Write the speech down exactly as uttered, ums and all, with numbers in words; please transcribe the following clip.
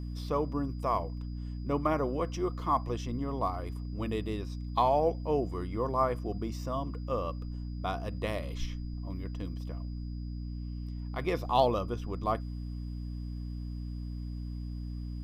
sobering thought. No matter what you accomplish in your life, when it is all over, your life will be summed up by a dash on your tombstone. I guess all of us would like